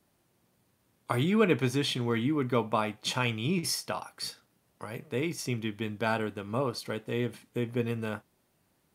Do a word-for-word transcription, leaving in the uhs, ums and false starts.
Are you in a position where you would go buy Chinese stocks, right? They seem to have been battered the most, right? They have they've been in the